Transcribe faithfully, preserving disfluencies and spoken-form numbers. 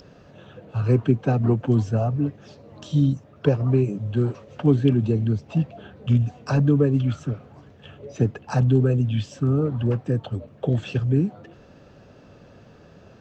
répétable, opposable, qui permet de poser le diagnostic d'une anomalie du sein. Cette anomalie du sein doit être confirmée